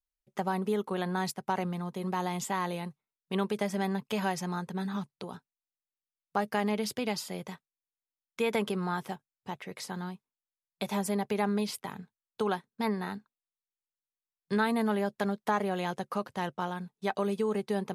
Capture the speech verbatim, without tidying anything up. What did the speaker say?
että vain vilkuilla naista parin minuutin välein säälien, minun pitäisi mennä kehaisemaan tämän hattua. Vaikka en edes pidä siitä. Tietenkin, Martha, Patrick sanoi. Ethän sinä pidä mistään. Tule, mennään. Nainen oli ottanut tarjoilijalta cocktailpalan ja oli juuri työntämässä